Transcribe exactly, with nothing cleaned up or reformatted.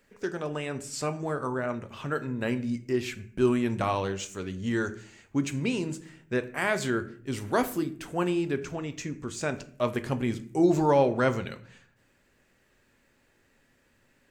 They're going to land somewhere around one hundred ninety-ish billion dollars for the year, which means that Azure is roughly twenty to twenty-two percent of the company's overall revenue.